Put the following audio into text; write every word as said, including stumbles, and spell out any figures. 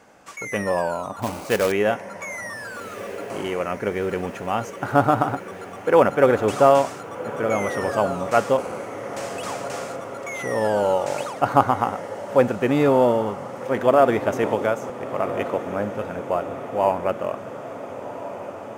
Yo tengo cero vida. Y bueno, no creo que dure mucho más. Pero bueno, espero que les haya gustado. Espero que me haya pasado un rato. Yo... Fue entretenido recordar viejas épocas, recordar viejos momentos en el cual jugaba un rato